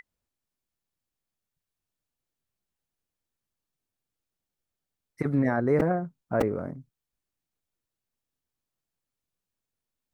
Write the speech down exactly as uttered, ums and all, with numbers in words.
تبني عليها، ايوه ايوه.